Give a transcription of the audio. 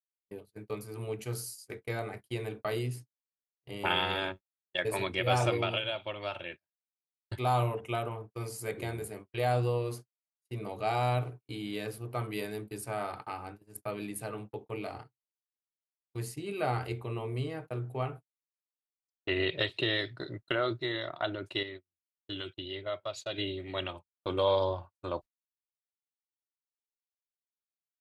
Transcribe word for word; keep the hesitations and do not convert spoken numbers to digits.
Entonces muchos se quedan aquí en el país, eh, Ah, ya como que pasan desempleados. barrera por barrera. Claro, claro, entonces se quedan Mm, desempleados, sin hogar y eso también empieza a desestabilizar un poco la, pues sí, la economía tal cual. sí, es que c- creo que a lo que lo que llega a pasar y bueno, tú lo, lo